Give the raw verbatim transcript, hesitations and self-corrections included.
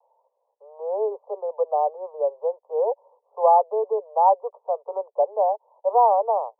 ने इसने बनाने व्यंजन च स्वादे दे नाजुक संतुलन कन्नै राना